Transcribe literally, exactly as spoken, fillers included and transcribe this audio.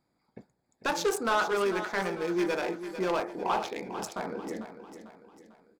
That's just not really the kind of movie that I feel like watching this time of year.